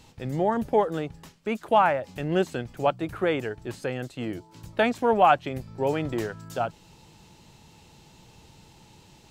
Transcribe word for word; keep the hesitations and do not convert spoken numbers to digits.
And more importantly, be quiet and listen to what the Creator is saying to you. Thanks for watching growing deer dot com.